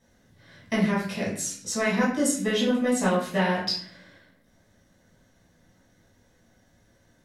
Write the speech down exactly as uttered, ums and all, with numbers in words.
and have kids. So I had this vision of myself that